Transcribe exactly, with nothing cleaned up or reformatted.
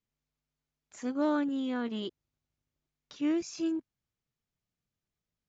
都合により、休診